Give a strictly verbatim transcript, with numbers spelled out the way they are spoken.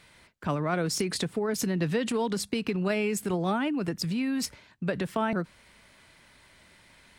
Colorado seeks to force an individual to speak in ways that align with its views, but defy her